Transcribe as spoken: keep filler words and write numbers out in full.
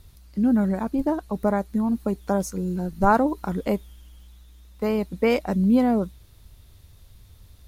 En una rápida operación fue trasladado al F B I Admiral